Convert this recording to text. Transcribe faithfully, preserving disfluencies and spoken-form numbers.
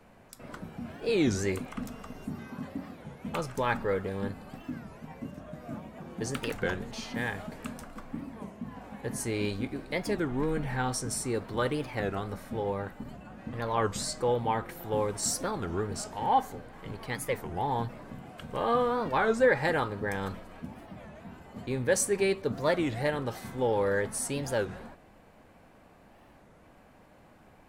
Easy. How's Black Row doing? Visit the abandoned shack. Let's see. You, you enter the ruined house and see a bloodied head on the floor and a large skull-marked floor. The smell in the room is awful, and you can't stay for long. Well, why is there a head on the ground? You investigate the bloodied head on the floor. It seems that